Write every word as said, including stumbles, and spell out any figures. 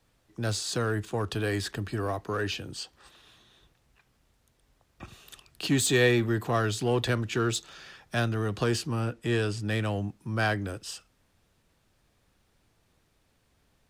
necessary for today's computer operations. Q C A requires low temperatures, and the replacement is nanomagnets.